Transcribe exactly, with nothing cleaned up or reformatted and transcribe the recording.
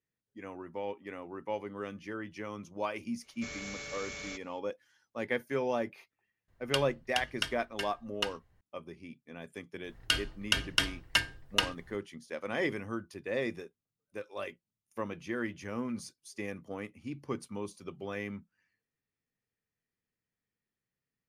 you know, revol you know, revolving around Jerry Jones, why he's keeping McCarthy and all that. Like, I feel like, I feel like Dak has gotten a lot more of the heat, and I think that it, it needed to be more on the coaching staff. And I even heard today that, that like, from a Jerry Jones standpoint, he puts most of the blame